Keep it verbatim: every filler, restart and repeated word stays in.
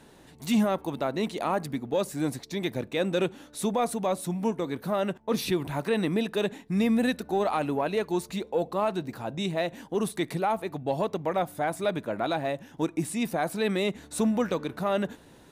जी हाँ, आपको बता दें कि आज बिग बॉस सीजन सोलह के घर के अंदर सुबह सुबह सुंबू टोकर खान और शिव ठाकरे ने मिलकर निमृत कौर आलूवालिया को उसकी औकात दिखा दी है और उसके खिलाफ एक बहुत बड़ा फैसला भी कर डाला है। और इसी फैसले में सुंबू टोकर खान